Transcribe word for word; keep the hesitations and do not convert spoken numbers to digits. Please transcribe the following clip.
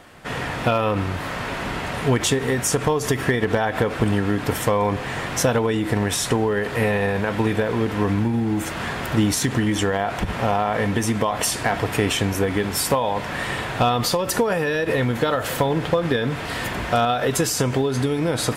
um, which it, it's supposed to create a backup when you root the phone, so that way you can restore it, and I believe that would remove the SuperUser app uh, and BusyBox applications that get installed. Um, so let's go ahead, and we've got our phone plugged in. Uh, it's as simple as doing this. So